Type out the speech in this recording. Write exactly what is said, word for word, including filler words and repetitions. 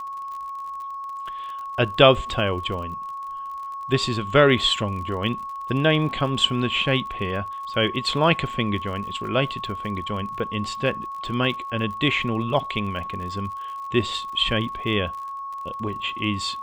A dovetail joint. This is a very strong joint. The name comes from the shape here, so it's like a finger joint, it's related to a finger joint, but instead, to make an additional locking mechanism, this shape here, which is